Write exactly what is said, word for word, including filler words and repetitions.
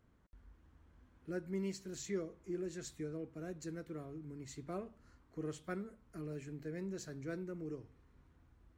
L'administració i la gestió del paratge natural municipal correspon a l'Ajuntament de Sant Joan de Moró.